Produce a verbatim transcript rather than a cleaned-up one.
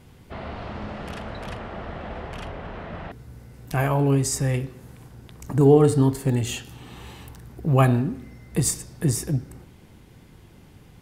I always say the war is not finished when it's, it's